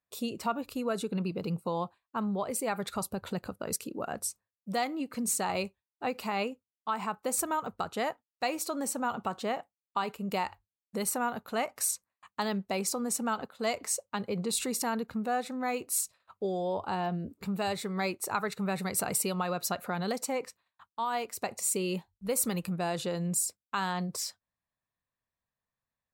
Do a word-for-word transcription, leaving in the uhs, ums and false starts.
key type of keywords you're going to be bidding for, and what is the average cost per click of those keywords. Then you can say, okay, I have this amount of budget. Based on this amount of budget, I can get this amount of clicks. And then based on this amount of clicks and industry standard conversion rates or um, conversion rates, average conversion rates that I see on my website for analytics, I expect to see this many conversions and